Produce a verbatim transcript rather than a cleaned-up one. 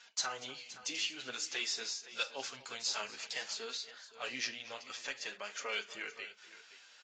Tiny, diffuse metastases that often coincide with cancers are usually not affected by cryotherapy.